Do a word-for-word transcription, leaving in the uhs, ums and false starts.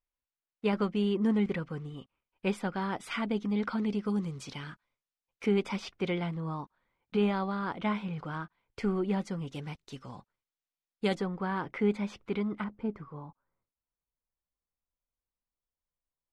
야곱이 눈을 들어보니 에서가 사백인을 거느리고 오는지라 그 자식들을 나누어 레아와 라헬과 두 여종에게 맡기고 여종과 그 자식들은 앞에 두고